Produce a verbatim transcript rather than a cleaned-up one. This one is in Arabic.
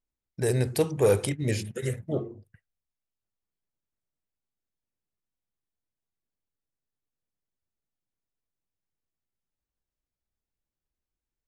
لان الطب اكيد مش زي حقوق.